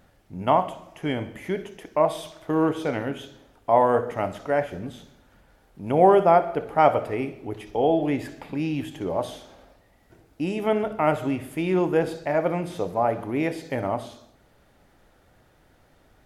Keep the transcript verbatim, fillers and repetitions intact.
not to impute to us poor sinners our transgressions, nor that depravity which always cleaves to us, even as we feel this evidence of thy grace in us,